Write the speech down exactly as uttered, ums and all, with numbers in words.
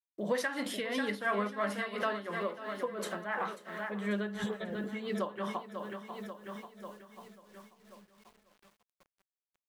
我会相信天意，虽然我也不知道天意到底有没有会不会存在啊，我就觉得就是跟着天意走就好，走就好，走就好，走就好，走就好。